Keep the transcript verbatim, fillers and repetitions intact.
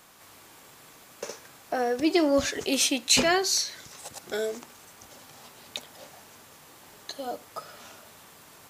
Видео и сейчас. Так.